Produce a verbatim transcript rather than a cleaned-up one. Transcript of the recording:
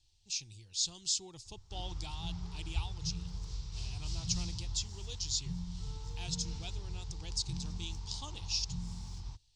here, some sort of football god ideology, and I'm not trying to get too religious here, as to whether or not the Redskins are being punished